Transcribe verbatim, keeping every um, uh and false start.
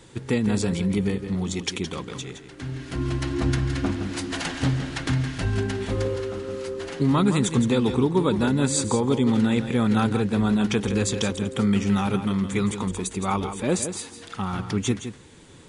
te na zanimljive muzičke događaje. U magazinskom delu krugova danas govorimo najpre o nagradama na četrdeset četvrtom Međunarodnom filmskom festivalu Fest, a čućete